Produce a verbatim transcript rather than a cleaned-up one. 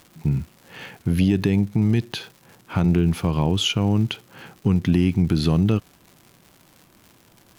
Wir denken mit, handeln vorausschauend und legen besondere